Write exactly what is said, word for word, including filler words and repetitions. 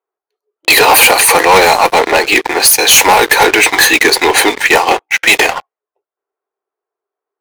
Die Grafschaft verlor er aber im Ergebnis des Schmalkaldischen Krieges nur fünf Jahre später.